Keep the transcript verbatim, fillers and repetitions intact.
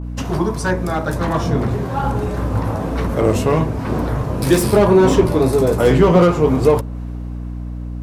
Буду писать на такой машинке. Хорошо. Без права на ошибку называется. А еще хорошо,